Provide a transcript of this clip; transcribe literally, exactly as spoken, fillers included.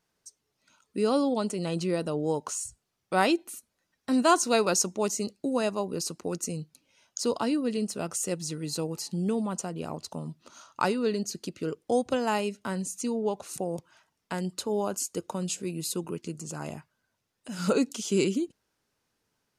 We all want a Nigeria that works, right? And that's why we're supporting whoever we're supporting. So are you willing to accept the result no matter the outcome? Are you willing to keep your hope alive and still work for and towards the country you so greatly desire? Okay.